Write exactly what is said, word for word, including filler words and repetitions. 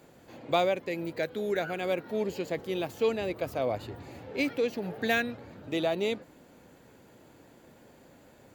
Va a haber tecnicaturas, van a haber cursos aquí en la zona de Casaballe. Esto es un plan de la A N E P